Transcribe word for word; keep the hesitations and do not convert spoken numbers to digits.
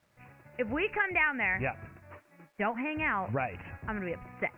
If we come down there, yeah. don't hang out, right. I'm going to be upset.